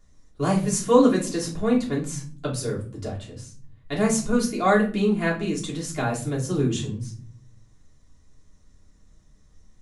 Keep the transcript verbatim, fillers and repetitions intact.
Life is full of its disappointments, observed the Duchess, and I suppose the art of being happy is to disguise them as illusions.